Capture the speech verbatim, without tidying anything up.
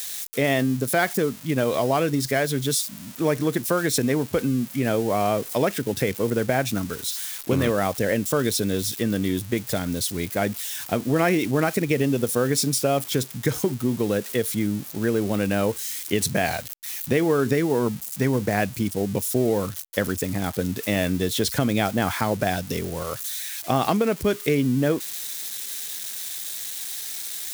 And the fact that, you know, a lot of these guys are just like, look at Ferguson. They were putting, you know, uh, electrical tape over their badge numbers when mm-hmm. they were out there. And Ferguson is in the news big time this week. I, I we're not we're not going to get into the Ferguson stuff. Just go Google it if you really want to know. It's bad. They were they were they were bad people before everything happened. And it's just coming out now how bad they were. Uh, I'm going to put a note.